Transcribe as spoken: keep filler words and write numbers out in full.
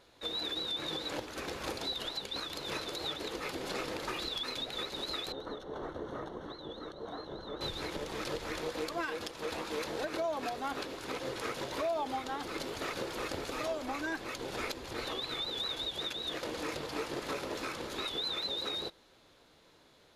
Let go, Mona. Go, Mona. Go, Mona.